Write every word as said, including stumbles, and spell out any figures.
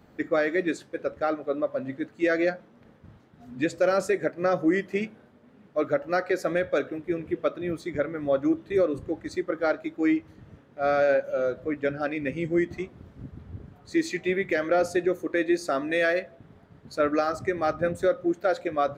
लिखवाए गए जिस पे तत्काल मुकदमा पंजीकृत किया गया। जिस तरह से घटना हुई थी और घटना के समय पर, क्योंकि उनकी पत्नी उसी घर में मौजूद थी और उसको किसी प्रकार की कोई आ, आ, कोई जनहानि नहीं हुई थी, सीसीटीवी कैमरा से जो फुटेजेस सामने आए, सर्विलांस के माध्यम से और पूछताछ के माध्यम